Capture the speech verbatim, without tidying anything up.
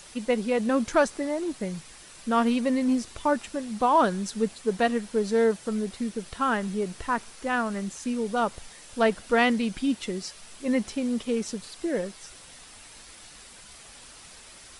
that he had no trust in anything, not even in his parchment bonds, which, the better to preserve from the tooth of time, he had packed down and sealed up, like brandy peaches, in a tin case of spirits.